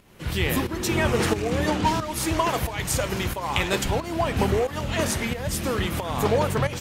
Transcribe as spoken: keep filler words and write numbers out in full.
Again. The Richie Evans Memorial R O C Modified seventy-five and the Tony White Memorial S V S thirty-five. For more information,